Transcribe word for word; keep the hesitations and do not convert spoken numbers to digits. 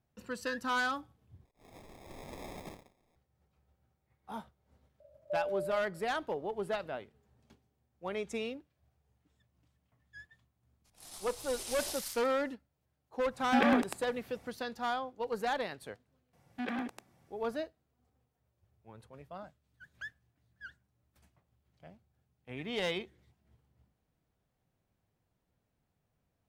percentile? Ah, that was our example. What was that value? one eighteen? What's the, what's the third quartile or the seventy-fifth percentile? What was that answer? What was it? one twenty-five. Okay. eighty-eight.